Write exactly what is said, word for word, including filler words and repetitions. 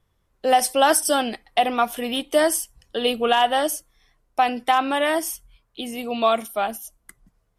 Les flors són hermafrodites, ligulades, pentàmeres i zigomorfes.